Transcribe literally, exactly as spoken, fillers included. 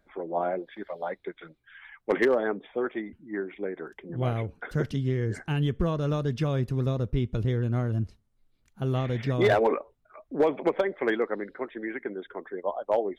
for a while and see if I liked it. And well, here I am thirty years later. Can you wow, imagine? thirty years. Yeah. And you brought a lot of joy to a lot of people here in Ireland. A lot of joy. Yeah, well, well, well thankfully, look, I mean, country music in this country, I've, I've always